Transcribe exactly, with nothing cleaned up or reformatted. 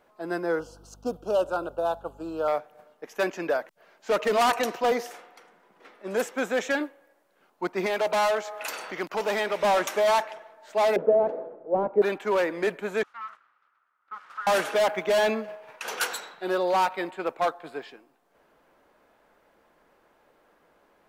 and then there's skid pads on the back of the uh, extension deck. So it can lock in place in this position with the handlebars. You can pull the handlebars back, slide it back, lock it into a mid position, bars back again, and it'll lock into the park position.